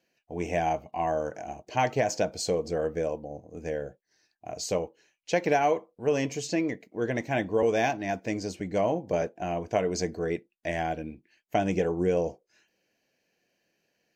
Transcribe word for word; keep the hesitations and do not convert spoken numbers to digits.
We have our uh, podcast episodes are available there. Uh, so check it out. Really interesting. We're going to kind of grow that and add things as we go, but uh, we thought it was a great ad and finally get a real